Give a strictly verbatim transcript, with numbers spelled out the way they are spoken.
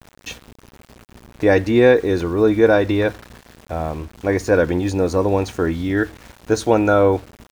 The idea is a really good idea. Um, like I said, I've been using those other ones for a year. This one though,